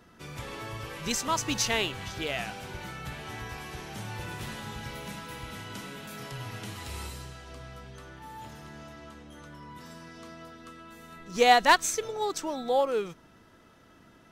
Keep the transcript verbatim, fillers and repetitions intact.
This must be changed, yeah. Yeah, that's similar to a lot of